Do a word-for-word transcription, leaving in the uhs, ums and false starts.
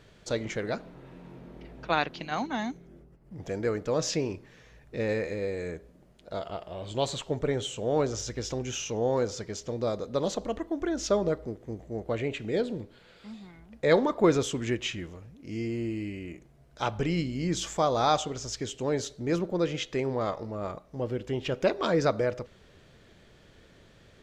consegue enxergar? Claro que não, né? Entendeu? Então, assim, é, é, a, a, as nossas compreensões, essa questão de sonhos, essa questão da, da nossa própria compreensão, né, com, com, com a gente mesmo, uhum. é uma coisa subjetiva. E abrir isso, falar sobre essas questões, mesmo quando a gente tem uma, uma, uma vertente até mais aberta,